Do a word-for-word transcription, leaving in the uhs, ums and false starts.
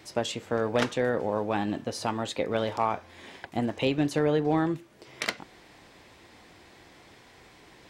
especially for winter or when the summers get really hot and the pavements are really warm.